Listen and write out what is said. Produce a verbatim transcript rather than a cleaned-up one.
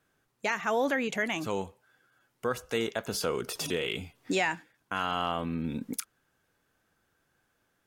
Yeah. How old are you turning? So birthday episode today. Yeah. Um,